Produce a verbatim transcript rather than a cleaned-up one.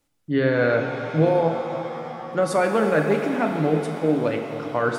Yeah. Well, no, so I learned that they can have multiple, like, car